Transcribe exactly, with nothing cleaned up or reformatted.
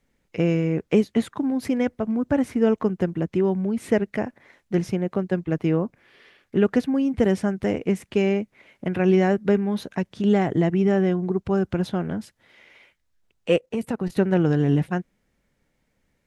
Eh, es, es como un cine pa- muy parecido al contemplativo, muy cerca del cine contemplativo. Lo que es muy interesante es que en realidad vemos aquí la, la vida de un grupo de personas. Eh, esta cuestión de lo del elefante